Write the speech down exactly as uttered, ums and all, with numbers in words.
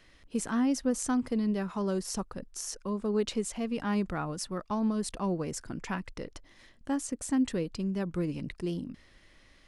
His eyes were sunken in their hollow sockets, over which his heavy eyebrows were almost always contracted, thus accentuating their brilliant gleam.